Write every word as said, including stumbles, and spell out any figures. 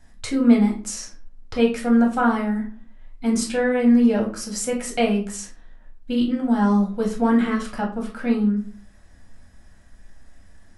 Two minutes. Take from the fire and stir in the yolks of six eggs, beaten well with one half cup of cream.